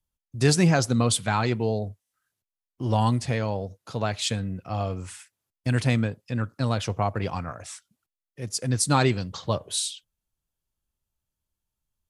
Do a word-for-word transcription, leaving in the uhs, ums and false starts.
Disney has the most valuable long tail collection of entertainment intellectual property on earth. It's, and it's not even close.